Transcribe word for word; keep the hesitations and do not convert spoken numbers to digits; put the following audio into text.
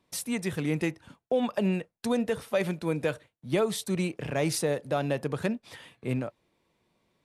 steeds die geleentheid om in twintig vyf en twintig jou studiereise dan te begin en